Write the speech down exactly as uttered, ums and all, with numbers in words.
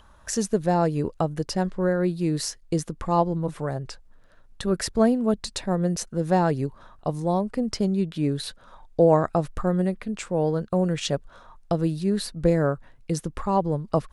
X is the value of the temporary use is the problem of rent. To explain what determines the value of long-continued use or of permanent control and ownership of a use bearer is the problem of